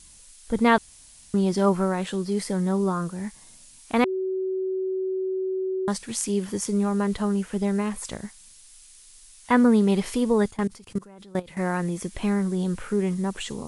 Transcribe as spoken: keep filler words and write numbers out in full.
But now that me is over, I shall do so no longer, and I must receive the Signor Montoni for their master." Emily made a feeble attempt to congratulate her on these apparently imprudent nuptials.